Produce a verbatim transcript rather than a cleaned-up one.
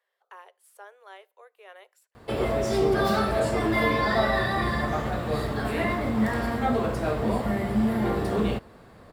at Sun Life Organics.